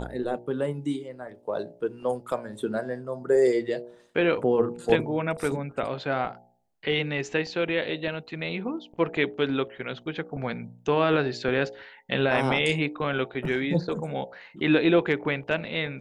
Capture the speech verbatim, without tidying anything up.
la, pues, la indígena, el cual pues nunca mencionan el nombre de ella. Pero por, por... tengo una pregunta, o sea, en esta historia ella no tiene hijos, porque pues lo que uno escucha como en todas las historias, en la de ah. México, en lo que yo he visto, como y lo, y lo que cuentan en